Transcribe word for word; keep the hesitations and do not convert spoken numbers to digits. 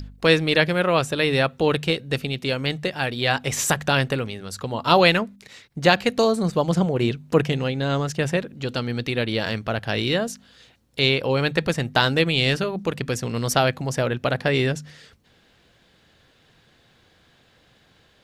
Pues mira que me robaste la idea porque definitivamente haría exactamente lo mismo. Es como, ah bueno, ya que todos nos vamos a morir porque no hay nada más que hacer, yo también me tiraría en paracaídas. Eh, obviamente pues en tándem y eso, porque pues uno no sabe cómo se abre el paracaídas.